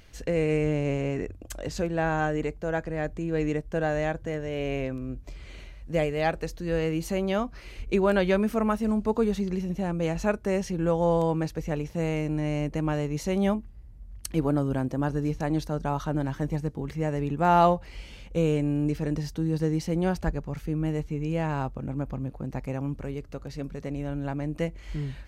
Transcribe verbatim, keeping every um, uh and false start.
Eh, soy la directora creativa y directora de arte de... de Aidearte, estudio de diseño. Y bueno, yo mi formación un poco, yo soy licenciada en Bellas Artes y luego me especialicé en eh, tema de diseño. Y bueno, durante más de diez años he estado trabajando en agencias de publicidad de Bilbao, en diferentes estudios de diseño, hasta que por fin me decidí a ponerme por mi cuenta, que era un proyecto que siempre he tenido en la mente, mm.